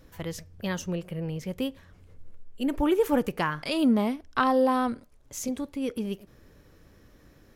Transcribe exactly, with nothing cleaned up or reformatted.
για να σου είμαι ειλικρινής, γιατί είναι πολύ διαφορετικά. Είναι, αλλά συν τούτη